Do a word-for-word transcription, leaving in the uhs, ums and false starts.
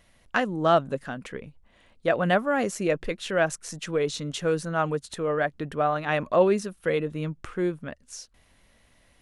I love the country. Yet whenever I see a picturesque situation chosen on which to erect a dwelling, I am always afraid of the improvements.